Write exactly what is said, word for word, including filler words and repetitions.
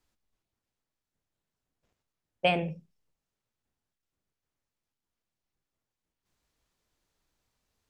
Ten.